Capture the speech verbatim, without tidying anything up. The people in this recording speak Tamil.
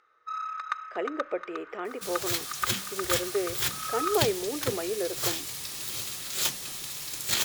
கலிங்கப்பட்டியை தாண்டி போகணும். இங்கிருந்து கண்மாய் மூன்று மைல் இருக்கும்.